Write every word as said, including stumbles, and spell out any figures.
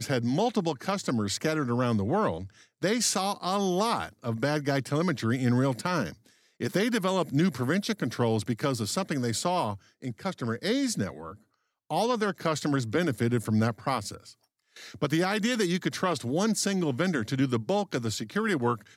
had multiple customers scattered around the world, they saw a lot of bad guy telemetry in real time. If they developed new prevention controls because of something they saw in customer A's network, all of their customers benefited from that process. But the idea that you could trust one single vendor to do the bulk of the security work